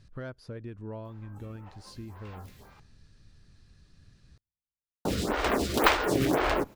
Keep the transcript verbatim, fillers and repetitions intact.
Perhaps I did wrong in going to see her.